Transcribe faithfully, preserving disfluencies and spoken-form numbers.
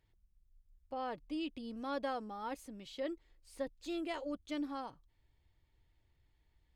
भारती टीमा दा Mars mission सच्चें गै ओचन हा!